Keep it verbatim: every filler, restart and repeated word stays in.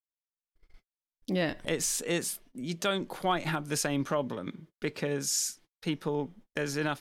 Yeah, it's it's you don't quite have the same problem because people there's enough